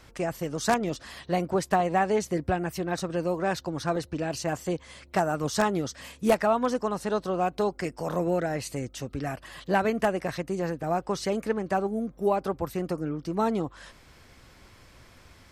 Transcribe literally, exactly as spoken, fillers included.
que hace dos años. La encuesta de edades del Plan Nacional sobre Drogas, como sabes, Pilar, se hace cada dos años. Y acabamos de conocer otro dato que corrobora este hecho, Pilar. La venta de cajetillas de tabaco se ha incrementado un cuatro por ciento en el último año.